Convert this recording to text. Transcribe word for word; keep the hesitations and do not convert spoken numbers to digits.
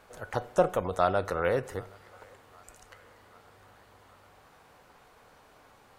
अठहत्तर का मुताला कर रहे थे।